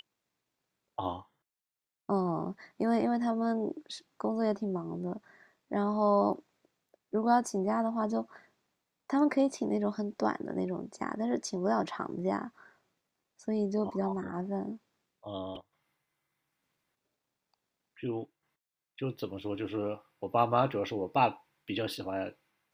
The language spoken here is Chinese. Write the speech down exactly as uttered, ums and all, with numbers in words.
啊，嗯，因为因为他们是工作也挺忙的，然后如果要请假的话就，他们可以请那种很短的那种假，但是请不了长假，所以就比较麻烦。呃，就就怎么说，就是我爸妈主要是我爸比较喜欢